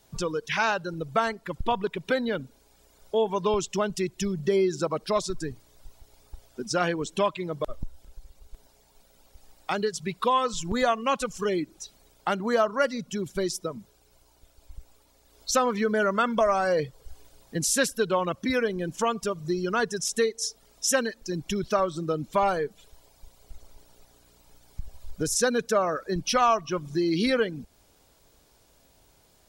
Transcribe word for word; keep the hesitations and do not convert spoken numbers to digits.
it had in the bank of public opinion over those twenty-two days of atrocity that Zahi was talking about. And it's because we are not afraid and we are ready to face them. Some of you may remember I insisted on appearing in front of the United States Senate in two thousand five. The senator in charge of the hearing